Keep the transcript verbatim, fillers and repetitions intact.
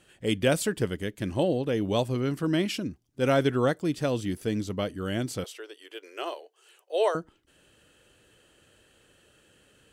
A death certificate can hold a wealth of information that either directly tells you things about your ancestor that you didn't know, or